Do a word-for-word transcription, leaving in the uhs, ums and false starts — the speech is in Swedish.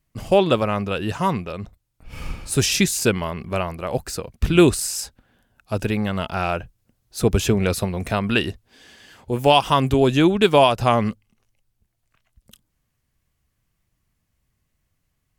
håller varandra i handen så kysser man varandra också. Plus att ringarna är så personliga som de kan bli. Och vad han då gjorde var att han